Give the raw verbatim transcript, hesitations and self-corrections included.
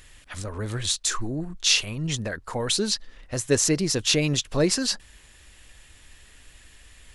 Have the rivers, too, changed their courses, as the cities have changed places?